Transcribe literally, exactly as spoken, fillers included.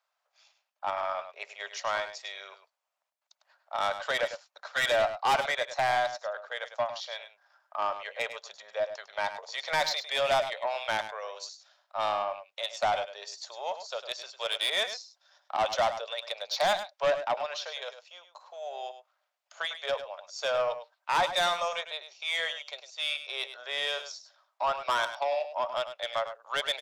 Um, if you're trying to uh, create a create a automate a task or create a function, um, you're able to do that through macros. You can actually build out your own macros um, inside of this tool. So this is what it is. I'll drop the link in the chat, but I want to show you a few cool pre-built ones. So I downloaded it here. You can see it lives on my home, on, in my ribbon